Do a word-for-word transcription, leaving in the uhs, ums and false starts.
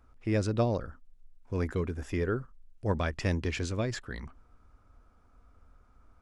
He has a dollar. Will he go to the theater or buy ten dishes of ice cream?